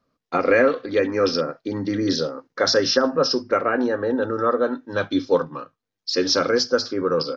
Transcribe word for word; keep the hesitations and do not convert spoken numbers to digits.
Arrel llenyosa, indivisa, que s'eixampla subterràniament en un òrgan napiforme, sense restes fibroses.